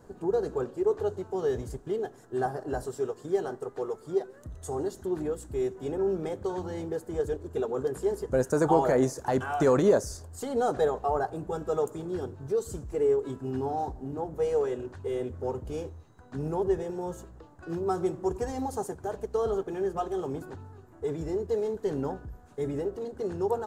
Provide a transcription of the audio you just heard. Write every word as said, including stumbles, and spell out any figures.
de cualquier otro tipo de disciplina. La, la sociología, la antropología, son estudios que tienen un método de investigación y que la vuelven ciencia. Pero ¿estás de acuerdo ahora, que hay, hay ahora, teorías? Sí, no, pero ahora, en cuanto a la opinión, yo sí creo y no, no veo el, el por qué no debemos, más bien, ¿por qué debemos aceptar que todas las opiniones valgan lo mismo? Evidentemente no. Evidentemente no van a